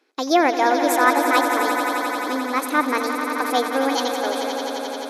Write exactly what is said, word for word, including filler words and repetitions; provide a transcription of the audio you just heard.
A year ago you saw the side point. You must have money, or face ruin and exposure.